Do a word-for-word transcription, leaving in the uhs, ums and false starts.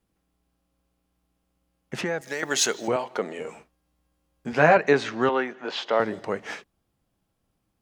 If you have neighbors that welcome you, that is really the starting point.